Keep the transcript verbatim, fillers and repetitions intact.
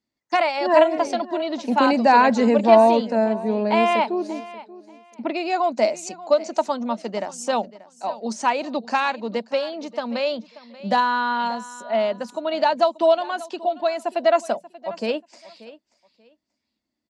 Cara, é, o cara não tá sendo punido de fato. Impunidade, revolta, assim, violência, é, tudo. Porque o que acontece? Quando você está falando de uma federação, o sair do cargo depende também das, é, das comunidades autônomas que compõem essa federação, ok?